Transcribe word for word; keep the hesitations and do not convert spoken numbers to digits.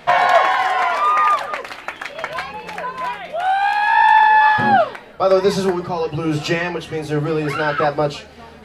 By the way, this is what we call a blues jam, which means there really is not that much